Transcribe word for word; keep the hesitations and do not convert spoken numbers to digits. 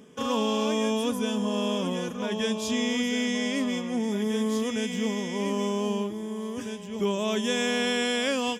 روزها مگه چی میمونه جون دعای آقا